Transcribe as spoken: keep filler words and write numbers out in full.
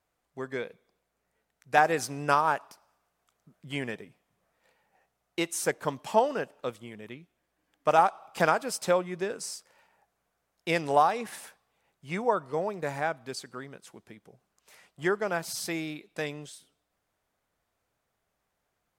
we're good. That is not unity. It's a component of unity, but I, can I just tell you this? In life, you are going to have disagreements with people. You're going to see things